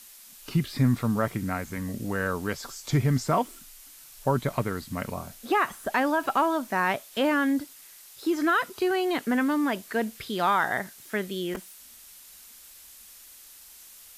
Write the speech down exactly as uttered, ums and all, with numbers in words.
keeps him from recognizing where risks to himself or to others might lie. Yes, I love all of that. And he's not doing, at minimum, like, good P R for these